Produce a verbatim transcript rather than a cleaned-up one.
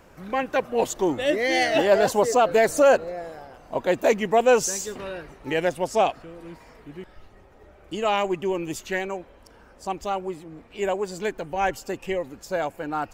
Mantap Moscow. Yeah. yeah, that's what's up. That's it. Yeah. Okay, thank you, brothers. Thank you, brothers. Yeah, that's what's up. You know how we do on this channel? Sometimes we, you know, we just let the vibes take care of itself and not